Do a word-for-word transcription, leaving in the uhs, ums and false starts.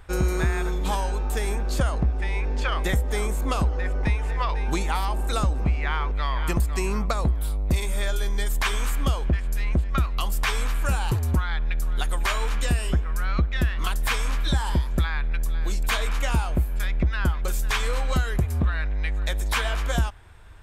Whole team choke. That steam smoke. We all float. Them steamboats. Inhaling that steam smoke. I'm steam fried. Like a road game. My team fly. We take off. But still work at the trap house.